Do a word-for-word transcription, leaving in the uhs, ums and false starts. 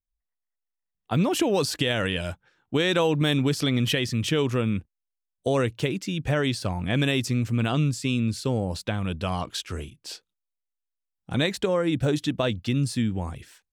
I'm not sure what's scarier, weird old men whistling and chasing children, or a Katy Perry song emanating from an unseen source down a dark street. Our next story posted by Ginsu Wife.